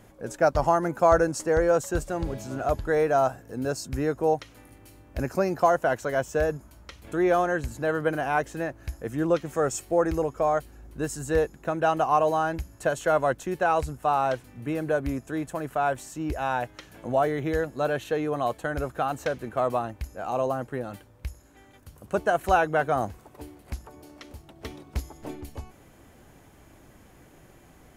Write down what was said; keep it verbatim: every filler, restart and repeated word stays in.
It's got the Harman Kardon stereo system, which is an upgrade uh, in this vehicle. And a clean Carfax, like I said. Three owners, it's never been in an accident. If you're looking for a sporty little car, this is it. Come down to Autoline, test drive our two thousand five B M W three twenty-five C I. And while you're here, let us show you an alternative concept in car buying at Autoline Pre-Owned. Put that flag back on.